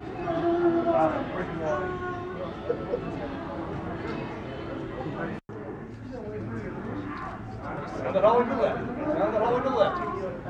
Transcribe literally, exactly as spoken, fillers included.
Now the hole to the left. Now the hole to the left.